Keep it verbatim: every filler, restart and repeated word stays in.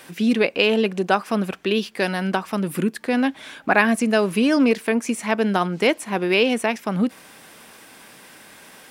vieren we eigenlijk de dag van de verpleegkunde en de dag van de vroedkunde. Maar aangezien dat we veel meer functies hebben dan dit, hebben wij gezegd van goed,